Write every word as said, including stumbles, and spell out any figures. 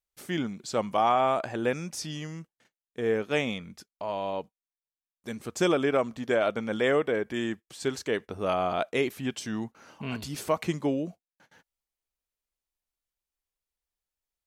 film, som var halvanden time øh, rent, og den fortæller lidt om de der, og den er lavet af det selskab, der hedder A fireogtyve, mm. og de er fucking gode.